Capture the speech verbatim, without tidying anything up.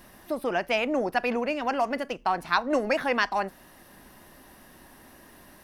สุดๆแล้วเจ๊หนูจะไปรู้ได้ไงว่ารถมันจะติดตอนเช้าหนูไม่เคยมาตอน